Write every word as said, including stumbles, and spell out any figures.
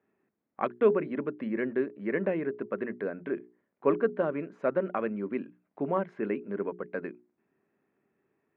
October இருபத்தி இரண்டு, இரண்டாயிரத்து பதினெட்டு அன்று கொல்கத்தாவின் சதர்ன் அவென்யூவில் குமார் சிலை நிறுவப்பட்டது.